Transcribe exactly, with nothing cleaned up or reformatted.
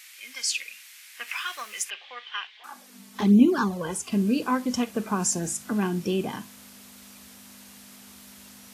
industry. The problem is the core platform. A new L O S can re-architect the process around data.